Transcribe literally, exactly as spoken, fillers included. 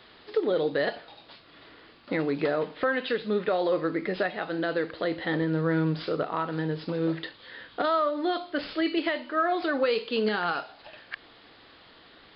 Just a little bit. There we go. Furniture's moved all over because I have another playpen in the room, so the ottoman is moved. Oh, look, the sleepyhead girls are waking up.